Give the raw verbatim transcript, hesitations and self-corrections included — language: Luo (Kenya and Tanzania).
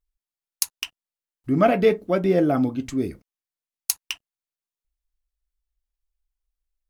Dwe mar adek wadhi e lamo gi tweyo.